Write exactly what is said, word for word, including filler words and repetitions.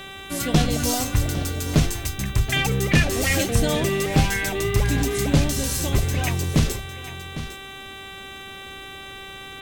Sur elle et moi, on prétend que nous tuons de sang-froid.